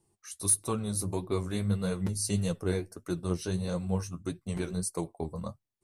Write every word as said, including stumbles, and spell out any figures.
что столь незаблаговременное внесение проекта предложения может быть неверно истолковано.